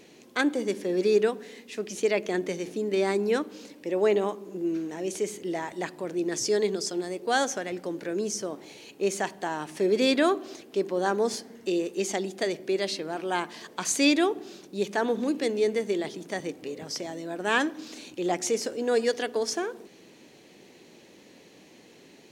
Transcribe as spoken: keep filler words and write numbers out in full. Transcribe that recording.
Antes de febrero, yo quisiera que antes de fin de año, pero bueno, a veces la, las coordinaciones no son adecuadas, ahora el compromiso es hasta febrero, que podamos eh, esa lista de espera llevarla a cero, y estamos muy pendientes de las listas de espera, o sea, de verdad, el acceso... No, y otra cosa...